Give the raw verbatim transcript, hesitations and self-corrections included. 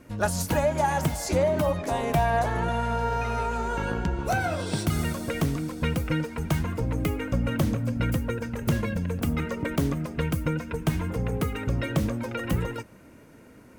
Las estrellas del cielo caerán.